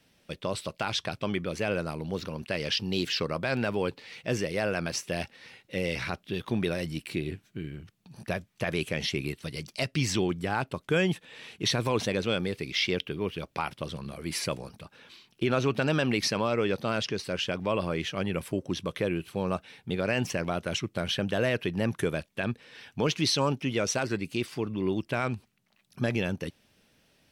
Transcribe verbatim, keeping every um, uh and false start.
vagy azt a táskát, amiben az ellenálló mozgalom teljes névsora benne volt. Ezzel jellemezte hát Kumbila egyik tevékenységét, vagy egy epizódját a könyv, és hát valószínűleg ez olyan mértékig sértő volt, hogy a párt azonnal visszavonta. Én azóta nem emlékszem arra, hogy a Tanácsköztársaság valaha is annyira fókuszba került volna, még a rendszerváltás után sem, de lehet, hogy nem követtem. Most viszont ugye a századik évforduló után megjelent egy